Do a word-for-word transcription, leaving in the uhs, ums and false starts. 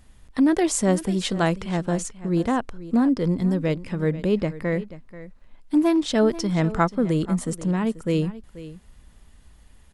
Another says that he should like to have us read up London in the red-covered Baedeker, and then show it to him properly and systematically.